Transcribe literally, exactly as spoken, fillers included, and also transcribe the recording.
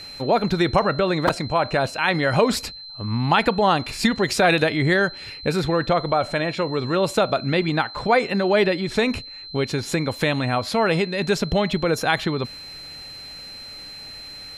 Welcome to the Apartment Building Investing Podcast. I'm your host, Michael Blank. Super excited that you're here. This is where we talk about financial with real estate, but maybe not quite in the way that you think, which is single family house. Sorry, it disappoints you, but it's actually with a